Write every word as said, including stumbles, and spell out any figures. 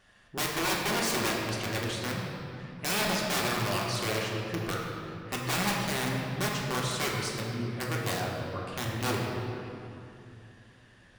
What could I guess about Mister Heatherstone? And his father-in-law, Sir Ashley Cooper, have done my kin much more service than you ever have or can do.